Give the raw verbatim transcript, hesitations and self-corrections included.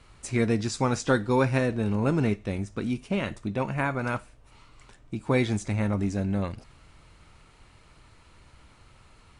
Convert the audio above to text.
Here they just want to start, go ahead and eliminate things, but you can't. We don't have enough equations to handle these unknowns.